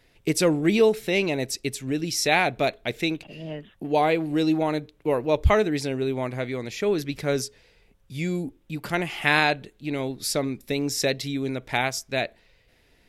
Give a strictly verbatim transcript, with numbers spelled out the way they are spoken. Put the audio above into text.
It's a real thing, and it's it's really sad. But I think why I really wanted, or well, part of the reason I really wanted to have you on the show is because you you kind of had, you know, some things said to you in the past that